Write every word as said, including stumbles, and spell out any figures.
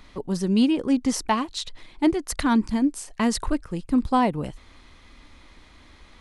but was immediately dispatched and its contents as quickly complied with.